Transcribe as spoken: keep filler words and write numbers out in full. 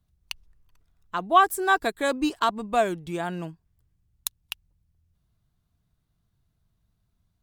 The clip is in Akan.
Aboatena kakra bi abebar dua no.